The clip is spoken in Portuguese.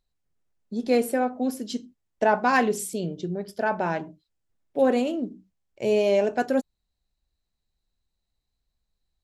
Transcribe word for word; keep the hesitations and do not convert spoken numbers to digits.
enriqueceu a custa de trabalho, sim, de muito trabalho. Porém, é, ela é patrocinada